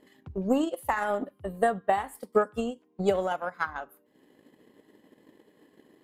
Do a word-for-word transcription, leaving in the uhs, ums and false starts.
we found the best brookie you'll ever have.